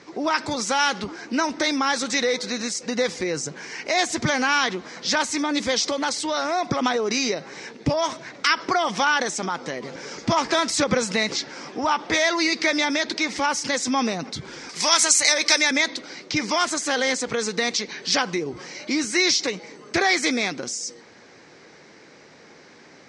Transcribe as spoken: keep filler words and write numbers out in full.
O acusado não tem mais o direito de, de defesa. Esse plenário já se manifestou na sua ampla maioria por aprovar essa matéria. Portanto, senhor presidente, o apelo e o encaminhamento que faço nesse momento, vossa, é o encaminhamento que Vossa Excelência, presidente, já deu. Existem três emendas.